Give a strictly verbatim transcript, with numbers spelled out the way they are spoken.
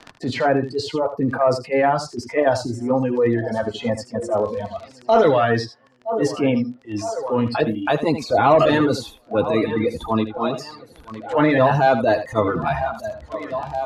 to try to disrupt and cause chaos, because chaos is the only way you're going to have a chance against Alabama. Otherwise, this game is going to be... I, I think so. Alabama's, what, they, they're getting twenty points? twenty, they'll have that covered by halftime.